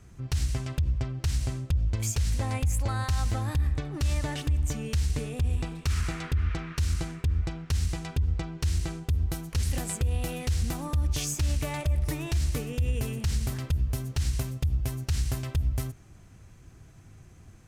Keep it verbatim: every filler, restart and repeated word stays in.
Все твои слова не важны теперь. Пусть развеет ночь сигаретный дым.